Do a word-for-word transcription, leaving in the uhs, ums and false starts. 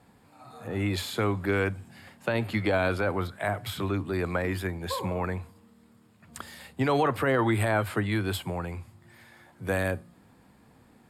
He's so good. Thank you, guys. That was absolutely amazing this morning. You know, what a prayer we have for you this morning, that